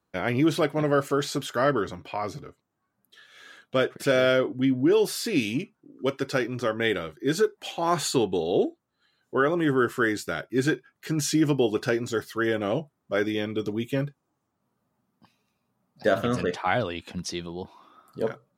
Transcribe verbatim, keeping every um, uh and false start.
And he was like one of our first subscribers, I'm positive. But uh, we will see what the Titans are made of. Is it possible, or let me rephrase that, is it conceivable the Titans are three and oh by the end of the weekend? Definitely. It's entirely conceivable. Yep. Yeah.